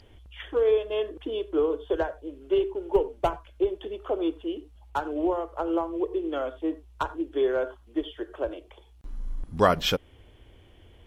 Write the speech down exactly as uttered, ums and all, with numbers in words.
training people so that they could go back into the community and work along with the nurses at the various district clinics. Bradshaw.